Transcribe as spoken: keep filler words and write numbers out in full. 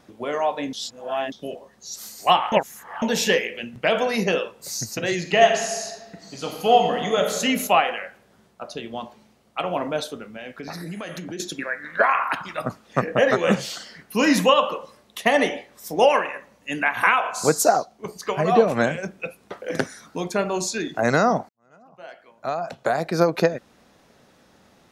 Where are they? Line Sports. Live from the Shave in Beverly Hills. Today's guest is a former U F C fighter. I'll tell you one thing. I don't want to mess with him, man, because he might do this to me like, ah, you know. Anyway, please welcome Kenny Florian in the house. What's up? What's going on? How you doing, man? man? Long time no see. I know. I know. Back, uh, back is okay.